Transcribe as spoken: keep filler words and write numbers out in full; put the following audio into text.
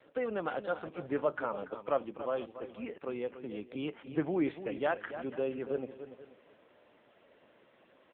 Дивними, а часом і диваками. Бо справді бувають такі проєкти, які дивуєшся, як людей виникли.